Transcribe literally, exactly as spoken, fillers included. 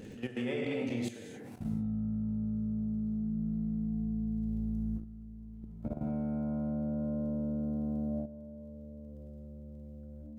to do the A, D, and G string.